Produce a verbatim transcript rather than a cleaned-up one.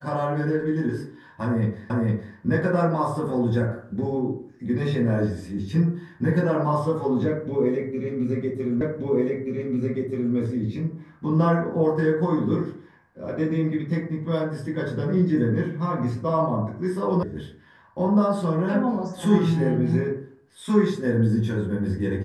karar verebiliriz. Hani hani ne kadar masraf olacak bu güneş enerjisi için, ne kadar masraf olacak bu elektriğin bize getirilmek, bu elektriğin bize getirilmesi için. Bunlar ortaya koyulur. Dediğim gibi teknik mühendislik açıdan incelenir. Hangisi daha mantıklıysa ona gelir. Ondan sonra tamam, su işlerimizi su işlerimizi çözmemiz gerekir.